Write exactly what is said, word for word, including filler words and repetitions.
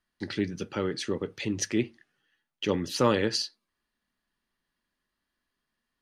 included the poets Robert Pinsky, John Mathias,